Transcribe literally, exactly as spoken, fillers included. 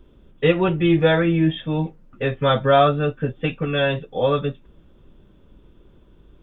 It would be very useful if my browser could synchronize all of its